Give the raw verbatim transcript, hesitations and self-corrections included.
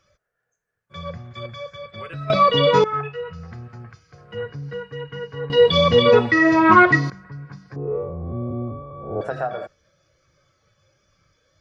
ተቻለ